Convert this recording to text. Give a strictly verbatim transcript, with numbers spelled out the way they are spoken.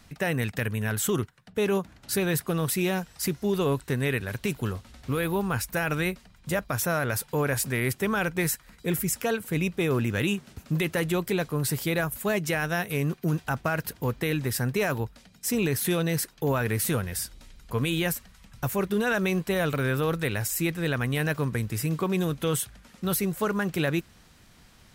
en el Terminal Sur, pero se desconocía si pudo obtener el artículo. Luego, más tarde, ya pasadas las horas de este martes, el fiscal Felipe Olivarí detalló que la consejera fue hallada en un apart hotel de Santiago, sin lesiones o agresiones. Comillas, afortunadamente, alrededor de las siete de la mañana con veinticinco minutos, nos informan que la víctima